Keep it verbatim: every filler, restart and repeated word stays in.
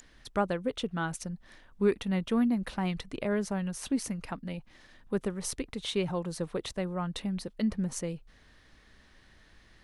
His brother Richard Marston worked an adjoining claim to the Arizona Sluicing Company, with the respected shareholders of which they were on terms of intimacy.